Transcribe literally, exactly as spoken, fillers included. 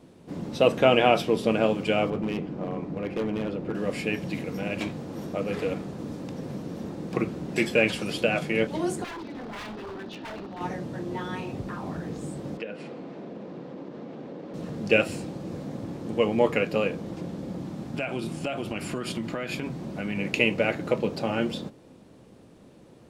South County Hospital's done a hell of a job with me. Um, when I came in here, I was in pretty rough shape, as you can imagine. I'd like to put a big thanks for the staff here. What was going through your mind when you were treading water for nine hours? Death. Death. What, what more can I tell you? That was that was my first impression. I mean, it came back a couple of times.